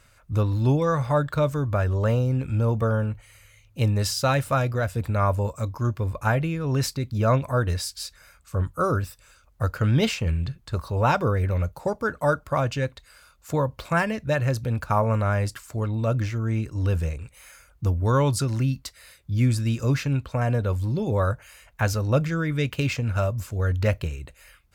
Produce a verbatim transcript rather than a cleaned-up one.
The Lure hardcover by Lane Milburn. In this sci-fi graphic novel, a group of idealistic young artists from Earth are commissioned to collaborate on a corporate art project for a planet that has been colonized for luxury living. The world's elite use the ocean planet of Lure as a luxury vacation hub for a decade.